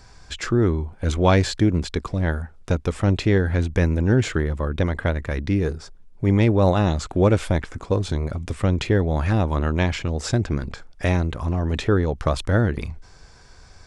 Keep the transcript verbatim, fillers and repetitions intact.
It's true, as wise students declare, that the frontier has been the nursery of our democratic ideas. We may well ask what effect the closing of the frontier will have on our national sentiment and on our material prosperity.